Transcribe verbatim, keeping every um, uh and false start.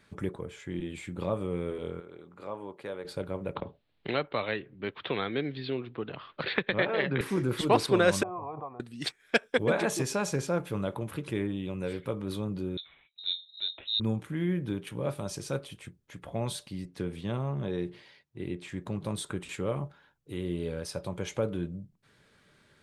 plaît, quoi. Je suis, je suis grave, euh, grave OK avec ça, grave d'accord. Ouais, pareil. Bah écoute, on a la même vision du bonheur. Ouais, de fou, de Je fou, de pense fou. qu'on est On assez a... heureux dans notre vie. Du Ouais, coup. c'est ça, c'est ça. Puis on a compris qu'on n'avait pas besoin de non plus, de, tu vois, enfin, c'est ça, tu, tu, tu prends ce qui te vient et, et tu es content de ce que tu as. Et euh, ça t'empêche pas de